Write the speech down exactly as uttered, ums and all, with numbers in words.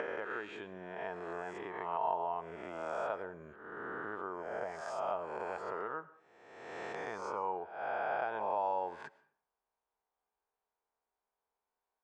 decoration and landscaping along the southern river banks of the West River. And so that involved